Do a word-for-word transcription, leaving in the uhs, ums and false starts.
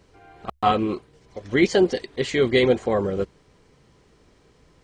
Um, a recent issue of Game Informer that